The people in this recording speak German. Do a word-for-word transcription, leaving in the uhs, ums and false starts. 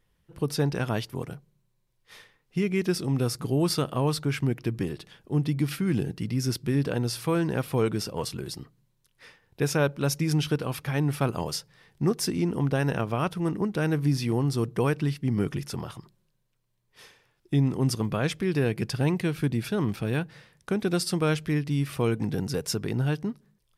Prozent erreicht wurde. Hier geht es um das große, ausgeschmückte Bild und die Gefühle, die dieses Bild eines vollen Erfolges auslösen. Deshalb lass diesen Schritt auf keinen Fall aus. Nutze ihn, um deine Erwartungen und deine Vision so deutlich wie möglich zu machen. In unserem Beispiel der Getränke für die Firmenfeier könnte das zum Beispiel die folgenden Sätze beinhalten: